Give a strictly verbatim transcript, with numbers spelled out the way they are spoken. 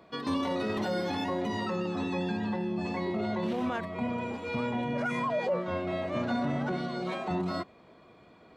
Não marcou.